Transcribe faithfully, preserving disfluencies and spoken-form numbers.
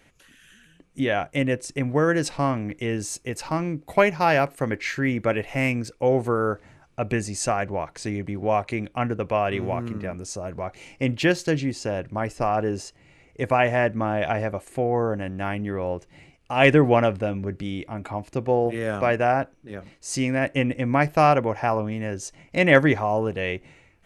Yeah, and it's and where it is hung is it's hung quite high up from a tree, but it hangs over a busy sidewalk. So you'd be walking under the body, mm. walking down the sidewalk. And just as you said, my thought is, if I had my, I have a four and a nine-year-old, either one of them would be uncomfortable yeah. by that, yeah. seeing that. And, and my thought about Halloween is, and every holiday,